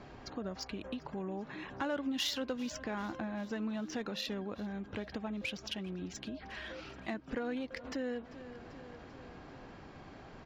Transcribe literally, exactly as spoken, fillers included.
Skłodowskiej i Kulu, ale również środowiska zajmującego się projektowaniem przestrzeni miejskich. Projekt